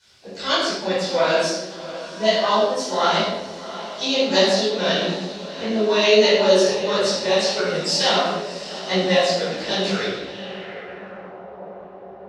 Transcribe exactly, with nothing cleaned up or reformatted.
The consequence was that all his life he invested money in the way that was what's best for himself and best for the country.